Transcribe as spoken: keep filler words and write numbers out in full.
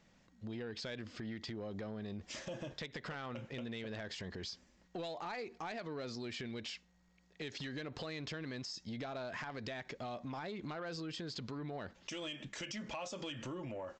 we are excited for you to uh, go in and take the crown in the name of the Hex Drinkers. Well, I, I have a resolution, which if you're going to play in tournaments, you got to have a deck. Uh, my, my resolution is to brew more. Julian, could you possibly brew more?